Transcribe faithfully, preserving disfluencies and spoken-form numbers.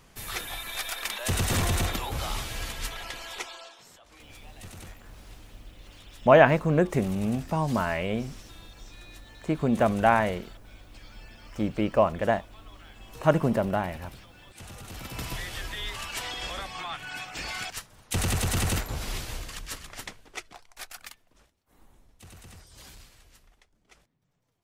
หมออยากให้คุณนึกถึงเป้าหมายที่คุณจำได้กี่ปีก่อนก็ได้เท่าที่คุณจำได้ครับ